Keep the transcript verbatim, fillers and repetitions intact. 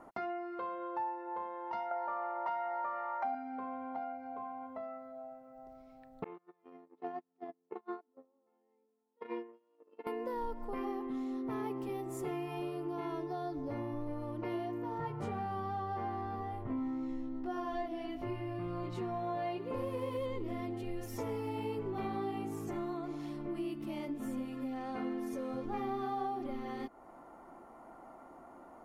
I can sing all alone if I try, but if you join in and you sing my song, we can sing out so loud and